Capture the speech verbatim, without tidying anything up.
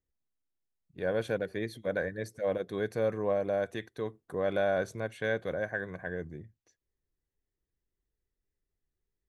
يا باشا، لا فيس ولا انستا ولا تويتر ولا تيك توك ولا سناب شات ولا اي حاجه من الحاجات دي.